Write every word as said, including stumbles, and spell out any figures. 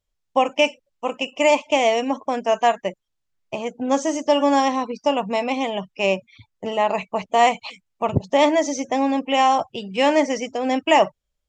¿Por qué, por qué crees que debemos contratarte? Eh, no sé si tú alguna vez has visto los memes en los que la respuesta es, porque ustedes necesitan un empleado y yo necesito un empleo.